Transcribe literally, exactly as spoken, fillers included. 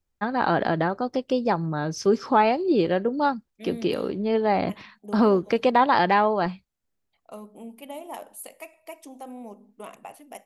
Nó là ở ở đó có cái cái dòng mà suối khoáng gì đó đúng không? Kiểu Ừ, kiểu như là đúng rồi, ừ cái đúng cái rồi. đó là ở đâu vậy? Ờ, cái đấy là sẽ cách cách trung tâm một đoạn, bạn sẽ bạn